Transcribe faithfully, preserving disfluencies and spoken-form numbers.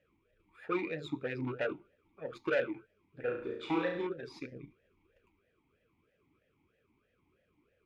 Fui en su país natal, Australia, durante su lengua de Sydney.